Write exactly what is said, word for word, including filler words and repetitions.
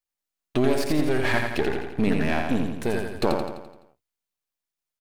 Då jag skriver hacker menar jag inte dator.